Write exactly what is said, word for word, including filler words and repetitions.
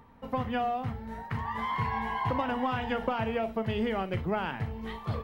From y'all. Come on and wind your body up for me here on the grind.